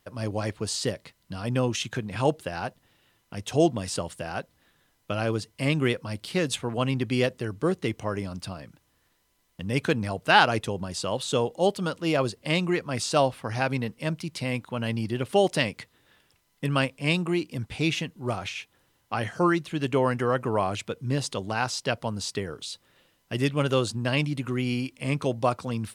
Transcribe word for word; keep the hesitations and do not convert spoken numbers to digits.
that my wife was sick. Now, I know she couldn't help that. I told myself that, but I was angry at my kids for wanting to be at their birthday party on time. And they couldn't help that, I told myself. So ultimately, I was angry at myself for having an empty tank when I needed a full tank. In my angry, impatient rush, I hurried through the door into our garage, but missed a last step on the stairs. I did one of those ninety-degree, ankle-buckling